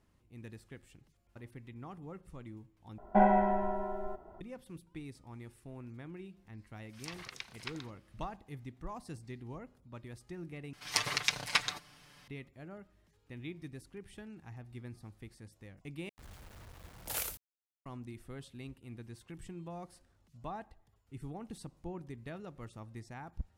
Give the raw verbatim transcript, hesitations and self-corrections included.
in the description. But if it did not work for you, on free up some space on your phone memory and try again, it will work. But if the process did work, but you are still getting date error, then read the description. I have given some fixes there. Again, from the first link in the description box. But if you want to support the developers of this app,